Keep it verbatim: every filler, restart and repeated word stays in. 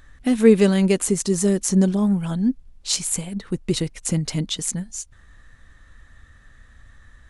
"Every villain gets his deserts in the long run," she said with bitter sententiousness.